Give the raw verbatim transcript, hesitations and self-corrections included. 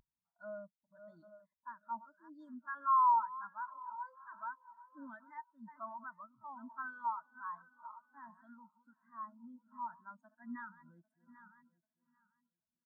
เออปกติแต่เขาก็คือยิ้มตลอดแบบว่าโอ๊ยแบบว่าหัวแทบถึงโตะแบบว่าโค้งตลอดไปแต่สรุปสุดท้ายรีพอร์ตเราจะกระหน่ำเลยจ้า